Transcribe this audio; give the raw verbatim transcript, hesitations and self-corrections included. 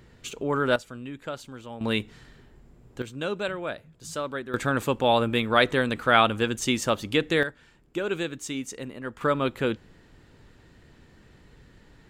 order. That's for new customers only. There's no better way to celebrate the return of football than being right there in the crowd, and Vivid Seats helps you get there. Go to Vivid Seats and enter promo code